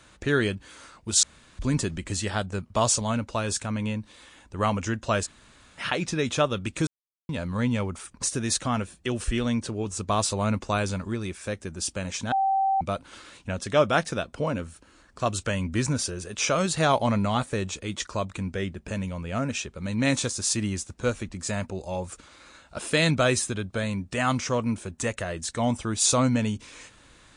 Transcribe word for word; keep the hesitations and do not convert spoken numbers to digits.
period was splintered because you had the Barcelona players coming in, the Real Madrid players hated each other because you know, Mourinho would foster this kind of ill feeling towards the Barcelona players, and it really affected the Spanish national. But you know, to go back to that point of clubs being businesses, it shows how on a knife edge each club can be depending on the ownership. I mean, Manchester City is the perfect example of a fan base that had been downtrodden for decades, gone through so many